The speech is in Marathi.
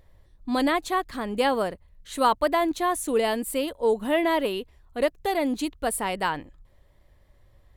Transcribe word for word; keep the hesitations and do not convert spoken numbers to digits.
मनाच्या खांद्यावर श्वापदांच्या सुळ्यांचे ओघळणारे रक्तरंजित पसायदान